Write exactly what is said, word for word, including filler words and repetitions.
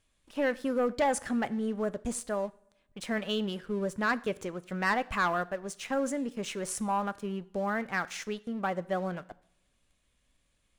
care if Hugo does come at me with a pistol," returned Amy, who was not gifted with dramatic power, but was chosen because she was small enough to be borne out shrieking by the villain of the